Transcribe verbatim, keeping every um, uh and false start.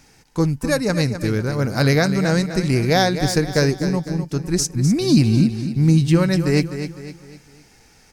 Contrariamente, ¿verdad? Bueno, alegando una venta ilegal de cerca de uno punto tres mil millones de hectáreas.